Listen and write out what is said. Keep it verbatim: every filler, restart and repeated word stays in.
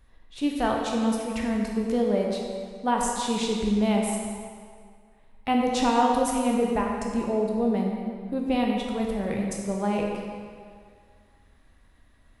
She felt she must return to the village, lest she should be missed. And the child was handed back to the old woman, who vanished with her into the lake.